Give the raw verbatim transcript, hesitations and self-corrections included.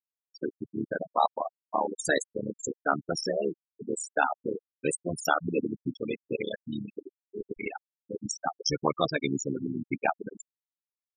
del Papa Paolo sesto nel settantasei ed è stato responsabile dell'ufficio lettere latine della Segreteria di Stato. C'è qualcosa che mi sono dimenticato?